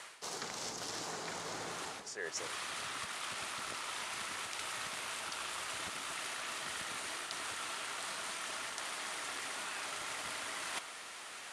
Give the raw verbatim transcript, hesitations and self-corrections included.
Seriously.